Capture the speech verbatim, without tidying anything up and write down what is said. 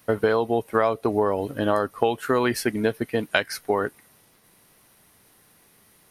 are available throughout the world and are a culturally significant export.